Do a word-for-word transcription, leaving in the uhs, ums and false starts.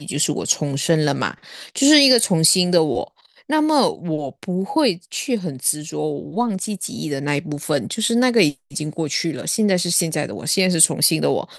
就是我重生了嘛，就是一个重新的我。那么我不会去很执着我忘记记忆的那一部分，就是那个已经过去了，现在是现在的我，现在是重新的我。